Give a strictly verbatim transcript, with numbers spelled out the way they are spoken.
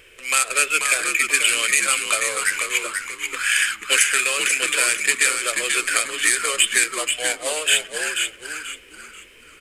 معرض تهدید جانی هم قرار گرفتن. مشکلات متعددی از لحاظ تغذیه داشته و ماهاش